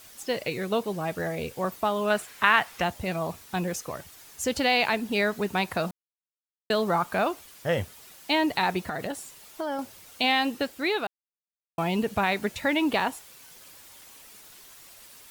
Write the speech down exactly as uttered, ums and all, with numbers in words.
at your local library or follow us at deathpanel underscore. So today I'm here with my co-host, Bill Rocco. Hey. And Abby Cardis. Hello. And the three of us are joined by returning guests